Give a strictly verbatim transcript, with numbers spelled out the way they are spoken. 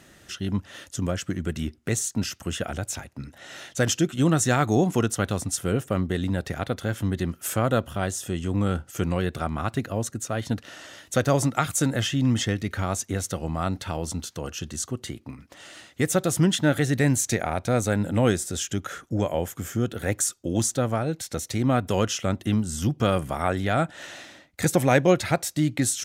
geschrieben, zum Beispiel über die besten Sprüche aller Zeiten. Sein Stück Jonas Jago wurde zweitausendzwölf beim Berliner Theatertreffen mit dem Förderpreis für Junge für neue Dramatik ausgezeichnet. zweitausendachtzehn erschien Michel Descartes' erster Roman Tausend deutsche Diskotheken. Jetzt hat das Münchner Residenztheater sein neuestes Stück uraufgeführt, Rex Osterwald, das Thema Deutschland im Superwahljahr. Christoph Leibold hat die